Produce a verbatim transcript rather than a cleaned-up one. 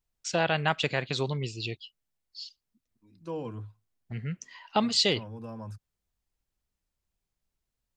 Eren ne yapacak? Herkes onu mu izleyecek? Doğru. Hı hı. Ama şey Tamam, o daha mantıklı.